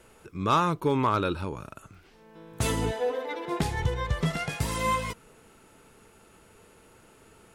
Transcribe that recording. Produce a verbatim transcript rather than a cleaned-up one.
معكم على الهواء.